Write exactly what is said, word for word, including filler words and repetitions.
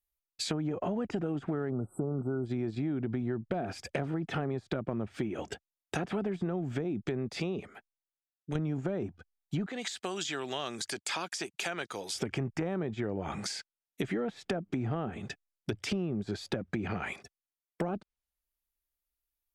So you owe it to those wearing the same jersey as you to be your best every time you step on the field. That's why there's no vape in team. When you vape, you can expose your lungs to toxic chemicals that can damage your lungs. If you're a step behind, the team's a step behind. Brought